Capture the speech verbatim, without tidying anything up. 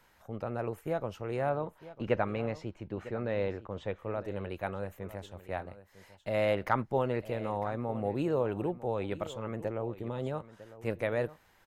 Junta Andalucía consolidado y que también es institución del Consejo Latinoamericano de Ciencias Sociales. El campo en el que nos hemos movido, el grupo y yo personalmente en los últimos años, tiene que ver